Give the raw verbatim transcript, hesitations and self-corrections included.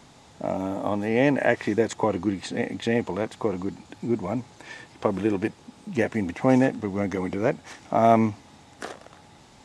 uh, on the end. Actually, that's quite a good ex example. That's quite a good good one. Probably a little bit gap in between that, but we won't go into that. Um,